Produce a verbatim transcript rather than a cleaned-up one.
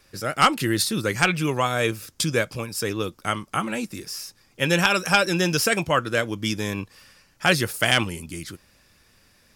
Because I'm curious too. Like, how did you arrive to that point and say, "Look, I'm I'm an atheist"? And then how? Did, how? And then the second part of that would be then, how does your family engage with it?